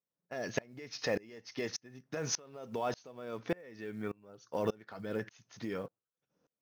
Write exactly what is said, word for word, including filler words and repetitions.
He, sen geç içeri geç geç dedikten sonra doğaçlama yapıyor ya Cem Yılmaz. Orada bir kamera titriyor.